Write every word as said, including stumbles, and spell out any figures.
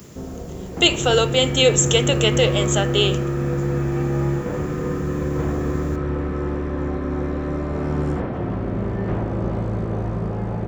Pig fallopian tubes, getuk-getuk and satay.